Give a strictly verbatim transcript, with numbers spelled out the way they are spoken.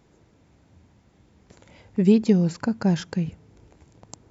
видео с какашкой